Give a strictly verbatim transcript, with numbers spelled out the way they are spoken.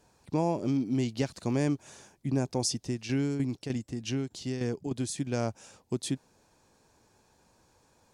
mais il garde quand même une intensité de jeu, une qualité de jeu qui est au-dessus de la, au-dessus de